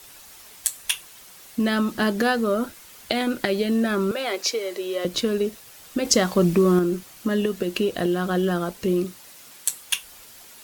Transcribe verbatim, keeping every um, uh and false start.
Nam agago en aye nam me acel i acholi me chako duon malube ki alaka laka piny.